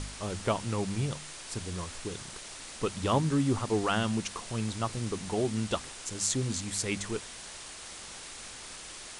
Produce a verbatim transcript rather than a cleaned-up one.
"I've got no meal," said the North Wind, "but yonder you have a ram which coins nothing but golden ducats as soon as you say to it,